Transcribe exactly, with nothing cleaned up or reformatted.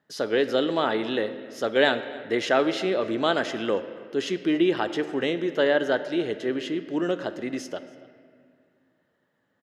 सगळे जल्म आयिल्ले, सगळ्यांक देशाविशीं अभिमान आशिल्लो, तशी पिढी हाचे फुडेंय बी तयार जातली हेचे विशीं पूर्ण खात्री दिसता.